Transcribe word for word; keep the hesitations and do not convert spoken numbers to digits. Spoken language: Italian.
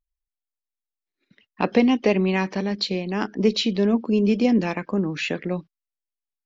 Appena terminata la cena, decidono quindi di andare a conoscerlo.